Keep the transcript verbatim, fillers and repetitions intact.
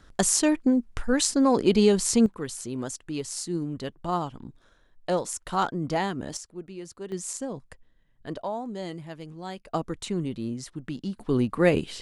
A certain personal idiosyncrasy must be assumed at bottom, else cotton damask would be as good as silk, and all men having like opportunities would be equally great.